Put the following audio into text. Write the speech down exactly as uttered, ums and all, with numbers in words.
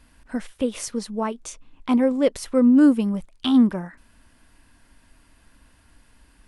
Her face was white, and her lips were moving with anger.